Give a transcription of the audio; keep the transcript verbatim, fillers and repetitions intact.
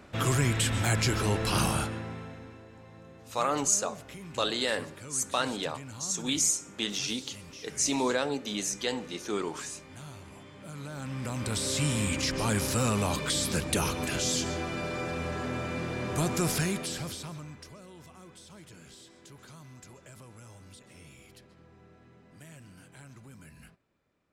Great magical power. فرنسا، طليان، اسبانيا، سويس، بلجيك، تيمورا دي يزقان دي ثروفت. A land under siege by Verlox the darkness. But the fates have summoned twelve outsiders to come to Everrealm's aid. Men and women